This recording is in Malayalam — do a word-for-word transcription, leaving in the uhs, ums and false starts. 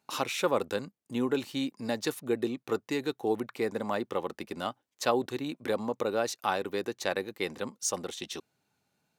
ഹർഷവർദ്ധൻ ന്യൂഡൽഹി നജഫ്ഗഡിൽ പ്രത്യേക കോവിഡ് കേന്ദ്രമായി പ്രവർത്തിക്കുന്ന ചൗധരി ബ്രഹ്മ പ്രകാശ് ആയുർവേദ ചരക കേന്ദ്രം സന്ദർശിച്ചു.